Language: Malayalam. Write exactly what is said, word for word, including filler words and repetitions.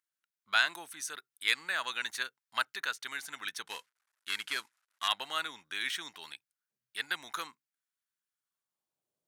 ബാങ്ക് ഓഫീസർ എന്നെ അവഗണിച്ച് മറ്റ് കസ്റ്റമേഴ്സിനെ വിളിച്ചപ്പോ എനിക്ക് അപമാനവും ദേഷ്യവും തോന്നി. എന്റെ മുഖം